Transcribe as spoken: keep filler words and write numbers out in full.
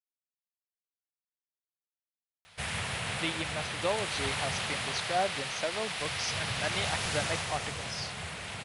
The methodology has been described in several books and many academic articles.